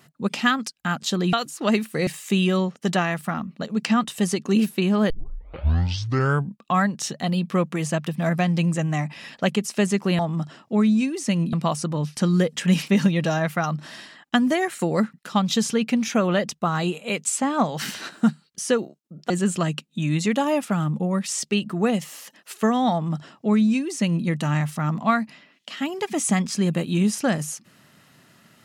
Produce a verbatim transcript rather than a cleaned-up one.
We can't actually, that's why we feel the diaphragm. Like, we can't physically feel it. There aren't any proprioceptive nerve endings in there. Like, it's physically um, or using impossible to literally feel your diaphragm. And therefore, consciously control it by itself. So this is like use your diaphragm or speak with, from, or using your diaphragm are kind of essentially a bit useless.